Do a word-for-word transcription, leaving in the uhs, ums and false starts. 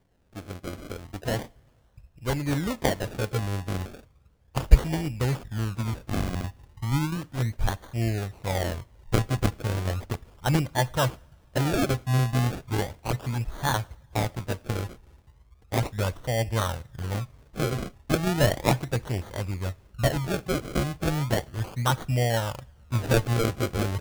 Because when you look at a certain movie, especially those movies really impactful for people. I mean, of course, a lot of movies will actually have architecture as the foreground, you know. So everywhere, architecture is everywhere. But it's just something that is much more exaggerated in